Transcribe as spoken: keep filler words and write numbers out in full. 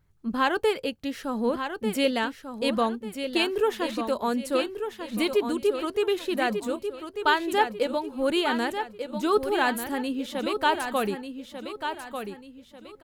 ভারতের একটি শহর, জেলা এবং কেন্দ্রশাসিত অঞ্চল, যেটি দুটি প্রতিবেশী রাজ্য পাঞ্জাব এবং হরিয়ানার যৌথ রাজধানী হিসাবে কাজ করে।